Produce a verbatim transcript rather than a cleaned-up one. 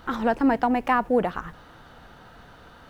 อ้าวแล้วทำไมต้องไม่กล้าพูดอะคะ